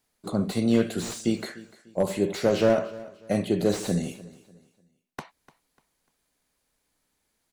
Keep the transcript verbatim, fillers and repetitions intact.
continue to speak of your treasure and your destiny.